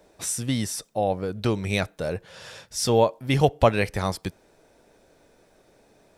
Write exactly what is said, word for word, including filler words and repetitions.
svis av dumheter. Så vi hoppar direkt till hans bet-